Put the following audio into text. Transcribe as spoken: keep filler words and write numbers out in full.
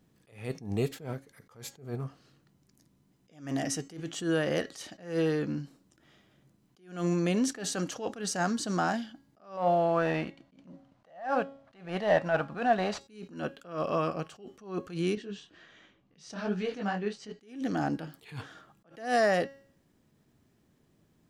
at have et netværk af kristne venner? Jamen altså, det betyder alt. Øh, det er jo nogle mennesker, som tror på det samme som mig, og øh, der er jo det ved det, at når du begynder at læse Bibelen og, og, og, og tro på, på Jesus, så har du virkelig meget lyst til at dele det med andre. Ja. Og der